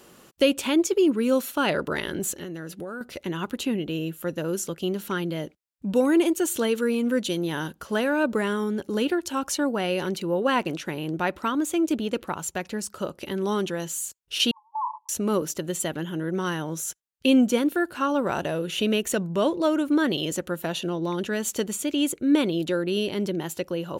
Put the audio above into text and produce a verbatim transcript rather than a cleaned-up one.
They tend to be real firebrands, and there's work and opportunity for those looking to find it. Born into slavery in Virginia, Clara Brown later talks her way onto a wagon train by promising to be the prospector's cook and laundress. She walks most of the seven hundred miles. In Denver, Colorado, she makes a boatload of money as a professional laundress to the city's many dirty and domestically hopeless